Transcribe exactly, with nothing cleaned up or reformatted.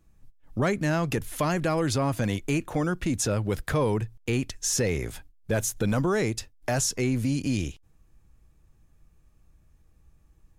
Right now, get five dollars off any eight-corner pizza with code eight save. That's the number eight, S A V E.